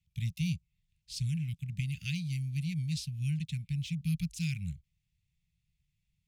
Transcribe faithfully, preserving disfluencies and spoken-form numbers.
प्रीति, سٲنۍ لۄکٕٹ بیٚنہِ آیہِ ییٚمہِ ؤرۍ یہِ مِس وٲرلڈ چیمپینشپ باپتھ ژارنہٕ.